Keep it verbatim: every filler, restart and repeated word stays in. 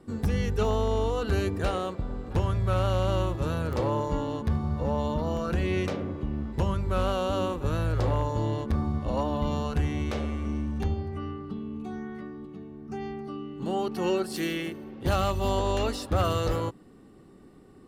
Vidolgam bongmavara ari bongmavara ari motorchi yavaş baro